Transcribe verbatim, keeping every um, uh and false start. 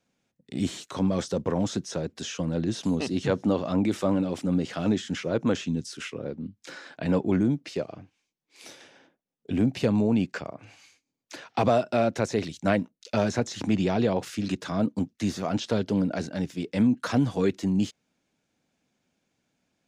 Ich komme aus der Bronzezeit des Journalismus. Ich habe noch angefangen, auf einer mechanischen Schreibmaschine zu schreiben. Einer Olympia. Olympia Monika. Aber äh, tatsächlich, nein, äh, es hat sich medial ja auch viel getan und diese Veranstaltungen, also eine W M kann heute nicht